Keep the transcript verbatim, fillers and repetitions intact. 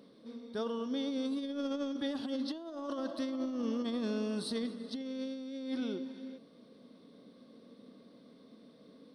ترميهم بحجارة من سجيل